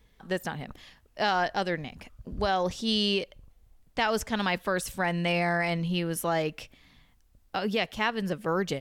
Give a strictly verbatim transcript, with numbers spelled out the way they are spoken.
That's not him. Uh, other Nick. Well, he, that was kind of my first friend there. And he was like, oh yeah, Kevin's a virgin.